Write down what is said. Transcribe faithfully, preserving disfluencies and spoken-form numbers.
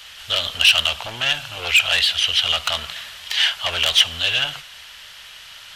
Դա նշանակում է, որ այս սոցիալական ավելացումները